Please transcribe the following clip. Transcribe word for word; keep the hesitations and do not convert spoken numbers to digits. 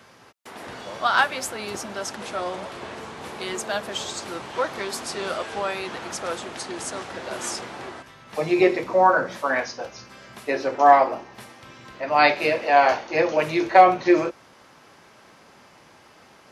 Well, obviously using dust control is beneficial to the workers to avoid exposure to silica dust. When you get to corners, for instance, is a problem. And like it, uh, it, when you come to